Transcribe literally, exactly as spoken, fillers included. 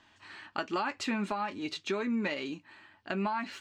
I'd like to invite you to join me and my